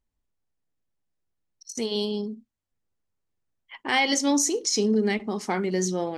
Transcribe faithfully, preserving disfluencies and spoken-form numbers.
Sim. Ah, eles vão sentindo, né, conforme eles vão